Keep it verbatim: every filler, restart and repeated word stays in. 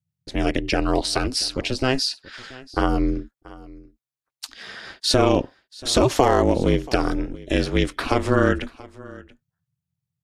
gives me like a general sense, which is nice. Um, so, so far what we've done is we've covered